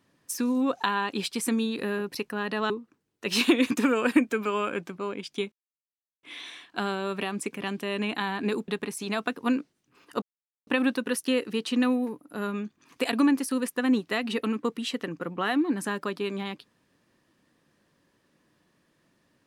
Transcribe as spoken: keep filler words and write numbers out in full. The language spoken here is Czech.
a ještě jsem jí uh, překládala, takže to bylo, to bylo, to bylo ještě uh, v rámci karantény a neúdepresí. Naopak on opravdu to prostě většinou, um, ty argumenty jsou vystavený tak, že on popíše ten problém na základě nějaký